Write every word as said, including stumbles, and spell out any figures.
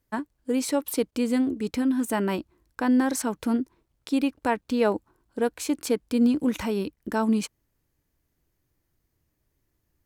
ऋषभ शेट्टीजों बिथोन होजानाय कन्नड़ सावथुन किरिक पार्टियाव रक्षित शेट्टीनि उल्थायै गावनि